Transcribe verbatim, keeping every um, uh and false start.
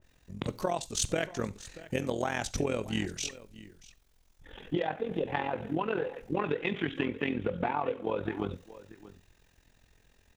across the spectrum in the last twelve years. Yeah, I think it has. One of the one of the interesting things about it was it was